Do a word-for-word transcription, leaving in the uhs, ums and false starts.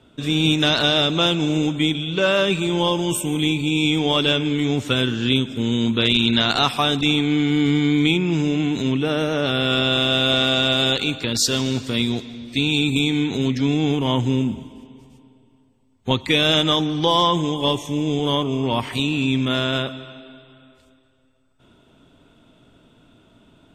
الذين آمنوا بالله ورسله ولم يفرقوا بين أحد منهم أولئك سوف يؤتيهم أجورهم وكان الله غفورا رحيما.